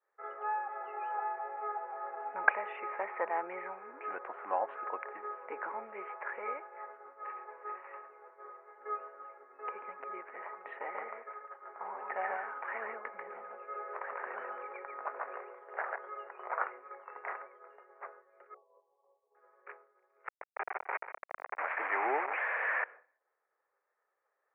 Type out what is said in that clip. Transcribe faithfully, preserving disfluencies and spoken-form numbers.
Donc là, je suis face à la maison. Puis maintenant, c'est marrant parce que c'est trop petit. Des grandes baies vitrées. Quelqu'un qui déplace une chaise. En hauteur, très haute maison. Très très haute. C'est Léo.